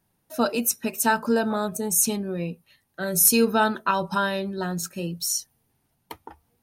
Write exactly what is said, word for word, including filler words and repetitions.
For its spectacular mountain scenery and sylvan alpine landscapes.